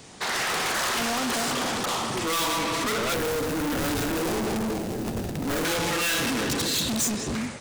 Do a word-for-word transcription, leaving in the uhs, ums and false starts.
From Manuel Fernandez.